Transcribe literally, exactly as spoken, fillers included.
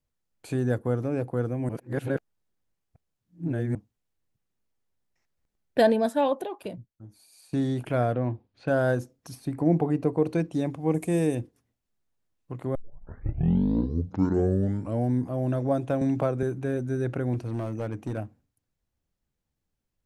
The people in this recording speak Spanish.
Sí, de acuerdo, de acuerdo. Muy bien. Ahí- ¿Te animas a otra o qué? Sí, claro. O sea, es- estoy como un poquito corto de tiempo porque, porque bueno, pero aún, aún, aún aguantan un par de, de, de de preguntas más. Dale, tira.